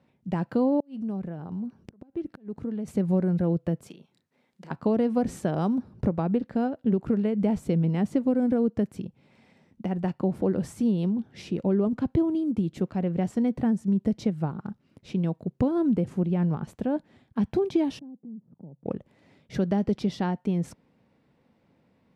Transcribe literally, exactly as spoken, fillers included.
Dacă o ignorăm, probabil că lucrurile se vor înrăutăți. Dacă o revărsăm, probabil că lucrurile de asemenea se vor înrăutăți. Dar dacă o folosim și o luăm ca pe un indiciu care vrea să ne transmită ceva și ne ocupăm de furia noastră, atunci ea și-a atins scopul. Și odată ce și-a atins